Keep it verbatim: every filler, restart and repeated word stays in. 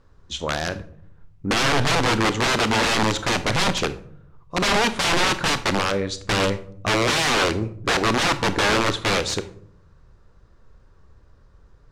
lad. Nine hundred was rather beyond his comprehension, although he finally compromised by allowing that we might be going as far as